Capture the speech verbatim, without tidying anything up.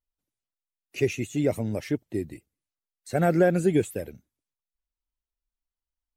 Keşikçi yaxınlaşıb dedi: "Sənədlərinizi göstərin."